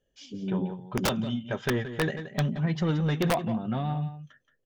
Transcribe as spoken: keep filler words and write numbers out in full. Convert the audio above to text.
kiểu cuối tuần đi cà phê với lại em cũng hay chơi với mấy cái bọn mà nó